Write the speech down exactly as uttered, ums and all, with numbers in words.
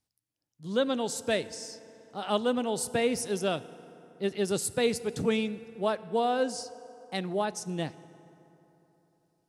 Liminal space. A, a liminal space is a, is, is a space between what was and what's next.